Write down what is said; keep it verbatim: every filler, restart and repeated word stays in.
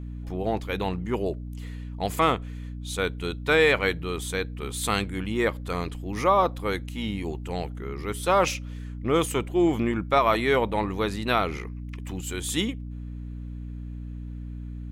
pour entrer dans le bureau. Enfin, cette terre est de cette singulière teinte rougeâtre qui, autant que je sache, ne se trouve nulle part ailleurs dans le voisinage. Tout ceci